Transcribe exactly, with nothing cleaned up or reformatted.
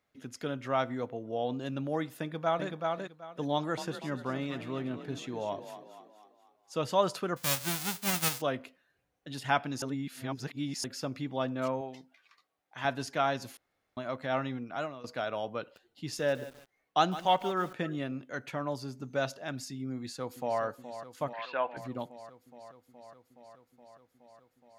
that's going to drive you up a wall. And the more you think about it, about it, the longer it sits in your brain, it's really going to piss you off. So I saw this Twitter post, like, I just happened to leave. I was like, like some people I know have this guy as a, like, okay, I don't even, I don't know this guy at all, but he said, unpopular opinion, Eternals is the best M C U movie so far. Fuck yourself if you don't.